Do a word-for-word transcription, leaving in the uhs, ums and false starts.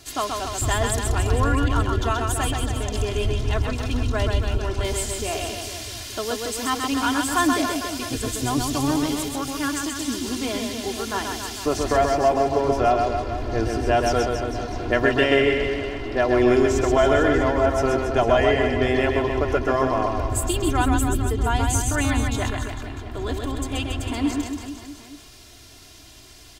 Salsa says the priority on the job site has been getting everything ready for this day. The lift is happening on a Sunday because a snowstorm is forecasted to move in overnight. The stress level goes up because that's a, every day that we lose the weather, you know, that's a delay in being able to put the drum on. The steam drum is lifted by a strand jack. The lift will take ten